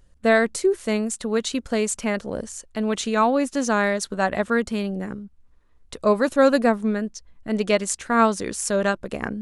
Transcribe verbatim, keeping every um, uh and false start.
There are two things to which he plays Tantalus, and which he always desires without ever attaining them: to overthrow the government, and to get his trousers sewed up again.